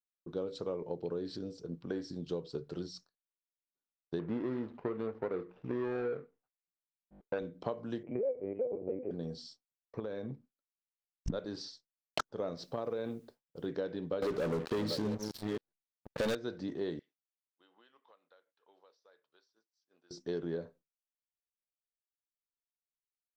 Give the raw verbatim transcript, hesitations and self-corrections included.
agricultural operations and placing jobs at risk. The D A is calling for a clear and publicly available plan that is transparent regarding budget allocations. And as a D A, we will conduct oversight visits in this area